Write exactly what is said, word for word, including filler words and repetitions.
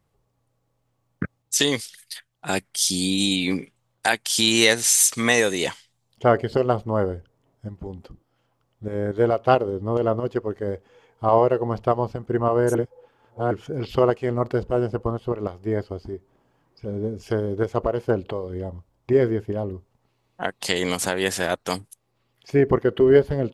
Sí, aquí, aquí es mediodía. Claro, aquí son las nueve en punto. De, de la tarde, no de la noche, porque ahora como estamos en primavera, el, el sol aquí en el norte de España se pone sobre las diez o así. Se, se desaparece del todo, digamos. Diez, diez y algo. Ok, no sabía ese dato. Sí, porque tú vives en el